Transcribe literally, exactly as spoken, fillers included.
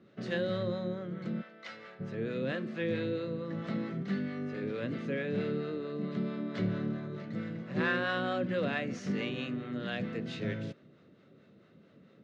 tune through and through, through and through. How do I sing like the church